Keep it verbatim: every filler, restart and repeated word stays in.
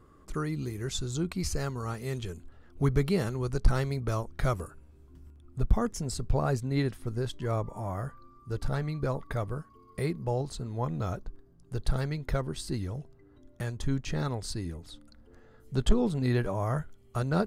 three liter Suzuki Samurai engine. We begin with the timing belt cover. The parts and supplies needed for this job are the timing belt cover, eight bolts and one nut, the timing cover seal, and two channel seals. The tools needed are a nut